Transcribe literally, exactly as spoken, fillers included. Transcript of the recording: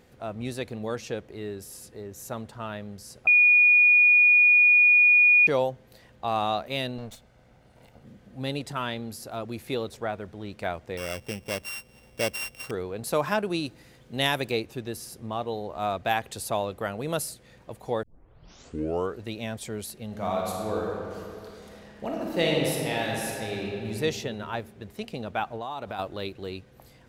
Uh, music and worship is, is sometimes uh, and many times uh, we feel it's rather bleak out there. I think that's, that's true. And so how do we navigate through this muddle uh, back to solid ground? We must, of course, for the answers in God's Word. One of the things as a musician I've been thinking about a lot about lately